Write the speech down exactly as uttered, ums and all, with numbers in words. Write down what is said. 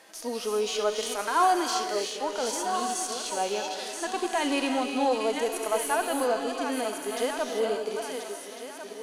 Обслуживающего персонала насчитывается около семидесяти человек. На капитальный ремонт нового детского сада было выделено из бюджета более тридцати